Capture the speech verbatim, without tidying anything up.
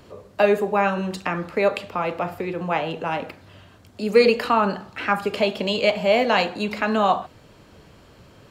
overwhelmed and preoccupied by food and weight, like, you really can't have your cake and eat it here. Like, you cannot